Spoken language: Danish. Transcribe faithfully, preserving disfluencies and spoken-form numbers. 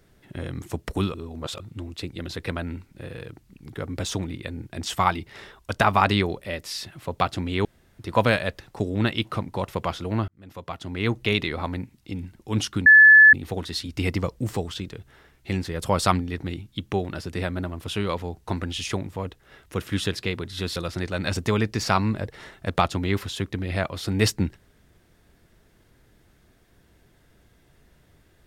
øh, forbryder og sådan nogle ting, jamen så kan man øh, gøre dem personligt ansvarlige. Og der var det jo, at for Bartomeu, det kan godt være, at corona ikke kom godt for Barcelona, men for Bartomeu gav det jo ham en, en undskyldning i forhold til at sige, at det her det var uforudsete hændelser. Jeg tror, jeg sammenligner lidt med i, i bogen, altså det her med, når man forsøger at få kompensation for et, for et flyselskab, og de så eller sådan et eller andet. Altså det var lidt det samme, at, at Bartomeu forsøgte med her, og så næsten